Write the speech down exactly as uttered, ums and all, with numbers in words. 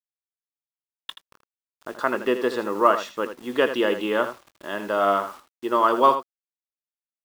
I kind of did this in a rush, but you get the idea. And, uh, you know, I welcome